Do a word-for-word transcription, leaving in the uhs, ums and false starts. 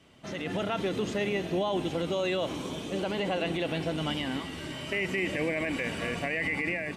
Serie, fue rápido tu serie, tu auto sobre todo, digo, eso también te deja tranquilo pensando mañana, ¿no? Sí, sí, seguramente. Eh, sabía que quería